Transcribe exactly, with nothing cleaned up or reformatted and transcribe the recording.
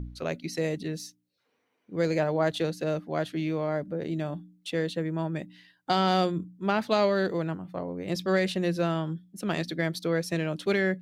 So like you said, just really got to watch yourself, watch where you are, but, you know, cherish every moment. Um, my flower, or not my flower, inspiration is um it's on my Instagram story. I sent it on Twitter.